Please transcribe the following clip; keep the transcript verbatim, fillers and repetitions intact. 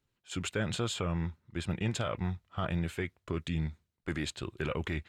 substanser, som, hvis man indtager dem, har en effekt på din bevidsthed. Eller okay,